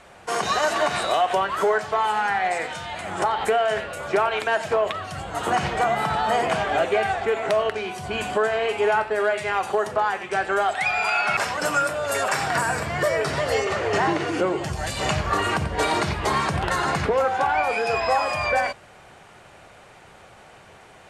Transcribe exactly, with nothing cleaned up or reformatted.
Up on court five, Top Gun, Johnny Mesco against Jacoby. T-Pray, get out there right now, court five, you guys are up. Go. Quarterfinals in the front, back.